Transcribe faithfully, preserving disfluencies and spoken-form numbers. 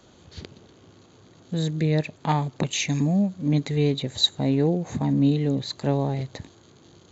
сбер а почему медведев свою фамилию скрывает